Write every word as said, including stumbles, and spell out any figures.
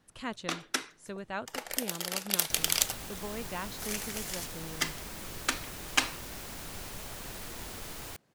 Catch him. So without the preamble of knocking, the boy dashed into the dressing room.